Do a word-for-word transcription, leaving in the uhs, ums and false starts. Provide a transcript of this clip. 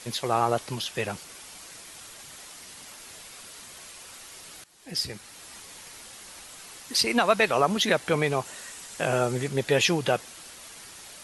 insolare l'atmosfera. Eh sì. Sì, no, vabbè, no, la musica più o meno eh, mi mi è piaciuta.